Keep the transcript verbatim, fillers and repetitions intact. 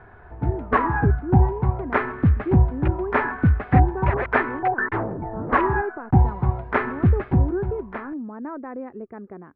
ᱫᱟᱲᱮᱭᱟᱜ ᱞᱮᱠᱟᱱ ᱠᱟᱱᱟ।